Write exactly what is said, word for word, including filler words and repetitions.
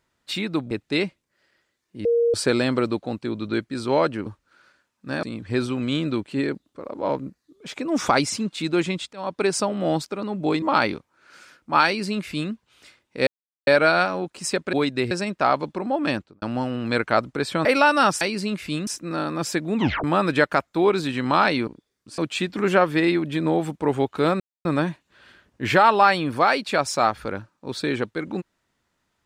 tido B T, e você lembra do conteúdo do episódio, né? Assim, resumindo, que ó, acho que não faz sentido a gente ter uma pressão monstra no boi maio. Mas, enfim, era o que se apresentava para o momento. É um mercado pressionado. Aí lá nas, enfim, na, na segunda semana, dia quatorze de maio, o título já veio de novo provocando, né? Já lá em Vai-te a Safra, ou seja, perguntando